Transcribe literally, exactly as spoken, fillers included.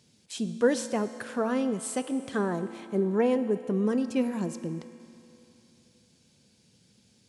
She burst out crying a second time and ran with the money to her husband.